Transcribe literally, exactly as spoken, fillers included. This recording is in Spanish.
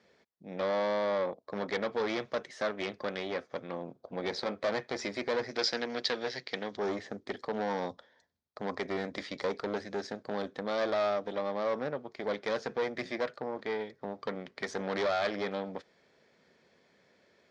no, como que no podía empatizar bien con ellas, pues no, como que son tan específicas las situaciones muchas veces que no podía sentir como, como que te identificáis con la situación, como el tema de la, de la mamá de Homero, porque cualquiera se puede identificar como que, como con que se murió a alguien, ¿no?